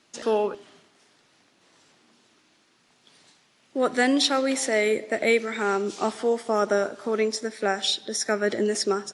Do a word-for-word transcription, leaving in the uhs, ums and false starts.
forward. What then shall we say that Abraham, our forefather according to the flesh, discovered in this matter?